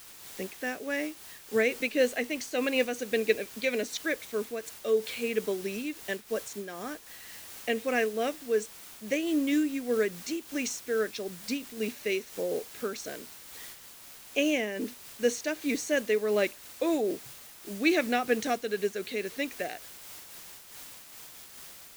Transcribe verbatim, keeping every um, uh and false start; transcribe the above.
think that way, right? Because I think so many of us have been given a script for what's okay to believe and what's not. And what I loved was they knew you were a deeply spiritual, deeply faithful person. And the stuff you said, they were like, oh, we have not been taught that it is okay to think that.